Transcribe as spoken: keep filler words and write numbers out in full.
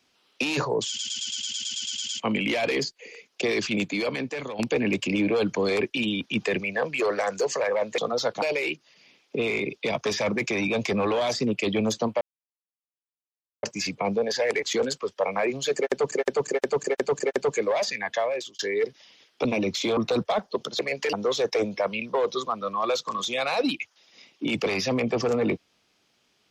hijos, familiares que definitivamente rompen el equilibrio del poder y, y terminan violando flagrantes zonas acá la ley, eh, a pesar de que digan que no lo hacen y que ellos no están participando en esas elecciones, pues para nadie es un secreto, secreto, secreto, secreto, secreto que lo hacen. Acaba de suceder en la elección del pacto, precisamente dando setenta mil votos cuando no las conocía nadie, y precisamente fueron elecciones